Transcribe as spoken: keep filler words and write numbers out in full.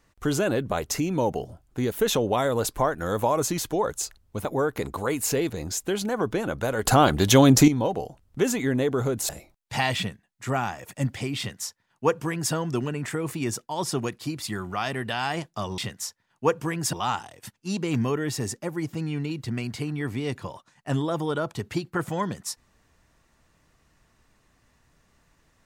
Presented by T-Mobile, the official wireless partner of Odyssey Sports. With network and great savings, there's never been a better time to join T-Mobile. Visit your neighborhood today. Passion, drive, and patience. What brings home the winning trophy is also what keeps your ride or die alive. What brings alive. eBay Motors has everything you need to maintain your vehicle and level it up to peak performance.